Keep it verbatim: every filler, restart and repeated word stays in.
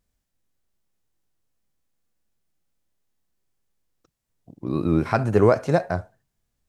لحد دلوقتي لا.